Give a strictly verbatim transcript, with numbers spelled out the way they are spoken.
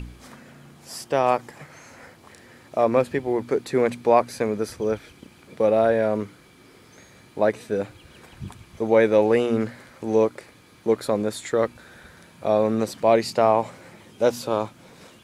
stock. Uh, most people would put two inch blocks in with this lift, but I um, like the the way the lean look looks on this truck, uh, on this body style. That's uh,